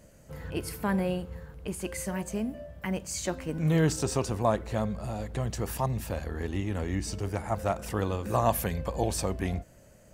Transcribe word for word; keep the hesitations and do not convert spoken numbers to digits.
It's funny, it's exciting, and it's shocking. Nearest to sort of like um, uh, going to a fun fair, really. You know, you sort of have that thrill of laughing, but also being